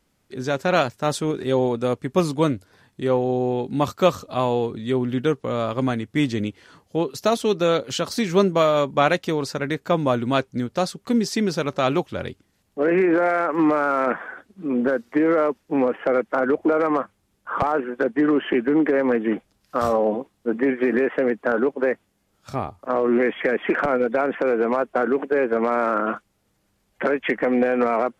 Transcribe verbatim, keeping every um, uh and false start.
زیاتره تاسو یو د پیپلز ګوند یو مخکخ او یو لیډر په هغه باندې پیژني، خو تاسو د شخصي ژوند باره کې ور سره ډېر کم معلومات نه، تاسو کوم سیمه سره تعلق لرئ؟ وایي د دیر سره تعلق لرم، خاص د دیر اوسیدونکی یم او د دیر ضلع سره تعلق دی او یو سیاسي خاندان سره زما تعلق دی. زما تر چې کوم نه نو هغه